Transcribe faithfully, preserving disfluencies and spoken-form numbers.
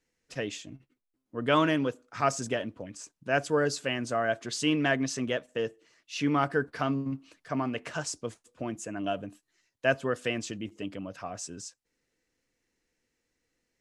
expectation. We're going in with Haas is getting points. That's where his fans are. After seeing Magnussen get fifth, Schumacher come come on the cusp of points in eleventh. That's where fans should be thinking with Haas's.